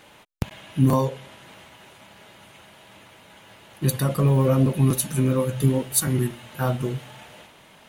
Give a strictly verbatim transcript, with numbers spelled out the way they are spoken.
No está colaborando con nuestro primer objetivo: Sanguinado.